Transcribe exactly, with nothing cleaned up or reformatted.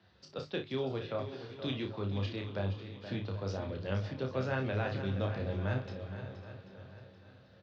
Az tök jó, hogyha tudjuk, hogy most éppen fűt a kazán, vagy nem fűt a kazán, mert látjuk, hogy napja nem ment.